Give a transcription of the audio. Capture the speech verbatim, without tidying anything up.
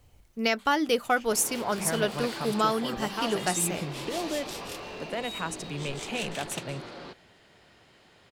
নেপাল দেশৰ পশ্চিম অঞ্চলতো কুমাউনী ভাষী লোক আছে।